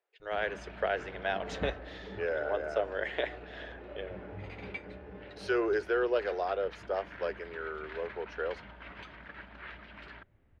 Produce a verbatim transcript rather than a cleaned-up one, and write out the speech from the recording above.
Can ride a surprising amount in Yeah, one yeah. summer. Yeah. So is there like a lot of stuff like in your local trails?